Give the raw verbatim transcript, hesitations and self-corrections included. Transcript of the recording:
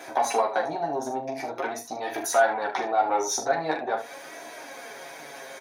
посла Танина незамедлительно провести неофициальное пленарное заседание для